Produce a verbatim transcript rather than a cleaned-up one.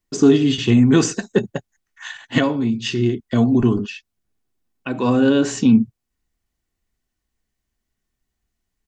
Pessoas de gêmeos, realmente é um grude. Agora, sim,